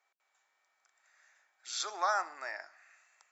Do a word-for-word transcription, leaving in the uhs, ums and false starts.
желанная